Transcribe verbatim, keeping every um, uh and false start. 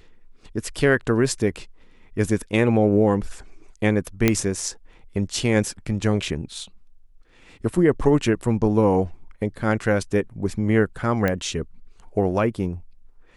Its characteristic is its animal warmth and its basis in chance conjunctions. If we approach it from below and contrast it with mere comradeship or liking,